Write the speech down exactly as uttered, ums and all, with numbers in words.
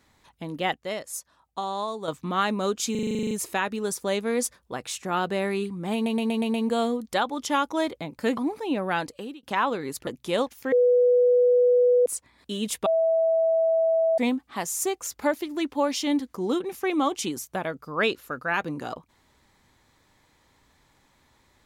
And get this, all of My Mochi's fabulous flavors like strawberry, mango, double chocolate, and cookie only around eighty calories per guilt-free. Each cream has six perfectly portioned gluten-free mochis that are great for grab and go.